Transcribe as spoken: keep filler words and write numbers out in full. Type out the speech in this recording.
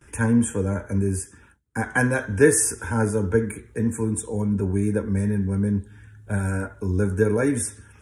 times for that, and there's and that this has a big influence on the way that men and women uh, live their lives.